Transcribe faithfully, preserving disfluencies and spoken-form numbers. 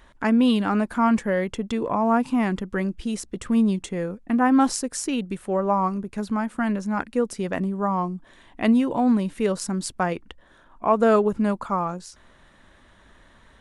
I mean, on the contrary, to do all I can to bring peace between you two, and I must succeed before long, because my friend is not guilty of any wrong, and you only feel some spite, although with no cause.